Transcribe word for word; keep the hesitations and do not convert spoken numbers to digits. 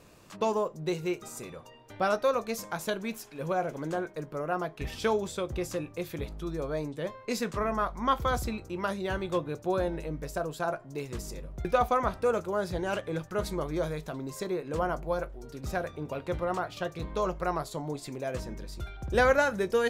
todo desde cero. Para todo lo que es hacer beats les voy a recomendar el programa que yo uso, que es el F L Studio veinte. Es el programa más fácil y más dinámico que pueden empezar a usar desde cero. De todas formas, todo lo que voy a enseñar en los próximos videos de esta miniserie lo van a poder utilizar en cualquier programa, ya que todos los programas son muy similares entre sí. La verdad de todo esto